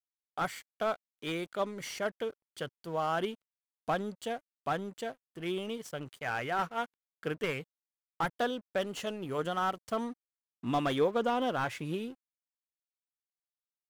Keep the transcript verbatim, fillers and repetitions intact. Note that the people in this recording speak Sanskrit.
अष्ट एकं षट् चत्वारि पञ्च पञ्च त्रीणि सङ्ख्यायाः कृते अटल् पेन्शन् योजनार्थं मम योगदानराशिः